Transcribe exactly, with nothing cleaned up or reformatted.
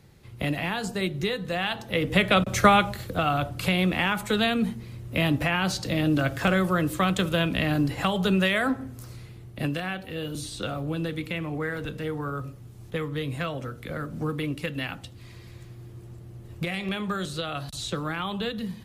And as they did that, a pickup truck uh, came after them and passed and uh, cut over in front of them and held them there. And that is uh, when they became aware that they were they were being held or, or were being kidnapped. Gang members uh, surrounded